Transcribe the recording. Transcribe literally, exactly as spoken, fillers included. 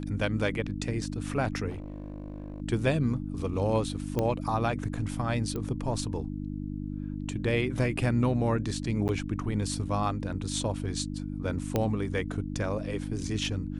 in them they get a taste of flattery. To them, the laws of thought are like the confines of the possible. Today they can no more distinguish between a savant and a sophist than formerly they could tell a physician